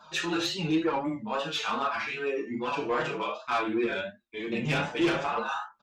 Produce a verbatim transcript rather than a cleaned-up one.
球的吸引力比羽毛球强呢，还是因为羽毛球玩久了它有点有点蔫有点烦了？